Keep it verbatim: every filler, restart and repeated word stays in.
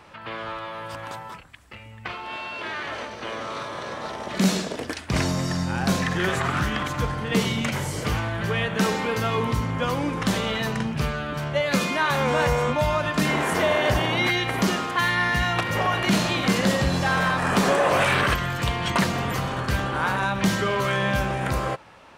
I've just reached a place where the willows don't bend. There's not much more to be said. It's the time for the end. I'm going. I'm going.